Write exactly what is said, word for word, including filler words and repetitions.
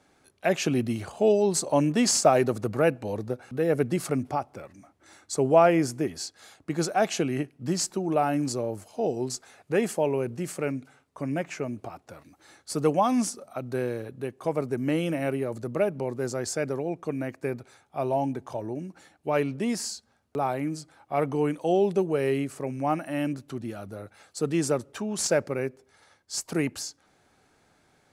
Actually, the holes on this side of the breadboard, they have a different pattern. So why is this? Because actually, these two lines of holes, they follow a different connection pattern. So the ones at the, that cover the main area of the breadboard, as I said, are all connected along the column, while these lines are going all the way from one end to the other. So these are two separate strips